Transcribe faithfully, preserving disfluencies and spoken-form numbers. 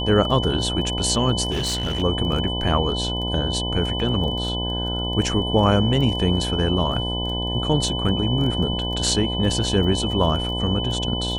There are others which besides this have locomotive powers, as perfect animals, which require many things for their life, and consequently movement to seek necessaries of life from a distance.